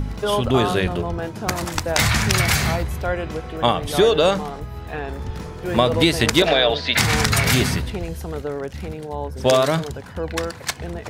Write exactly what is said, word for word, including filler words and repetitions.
Судой зайду. А, все, да? Мак десять, где моя эл си десять? Пара.